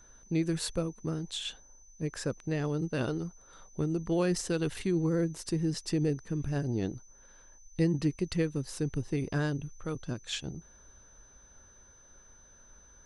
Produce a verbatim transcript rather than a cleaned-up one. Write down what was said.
Neither spoke much, except now and then, when the boy said a few words to his timid companion, indicative of sympathy and protection.